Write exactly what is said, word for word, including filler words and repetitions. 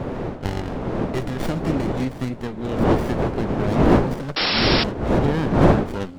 Is there something that you think that will specifically bring us up? Yeah, in terms of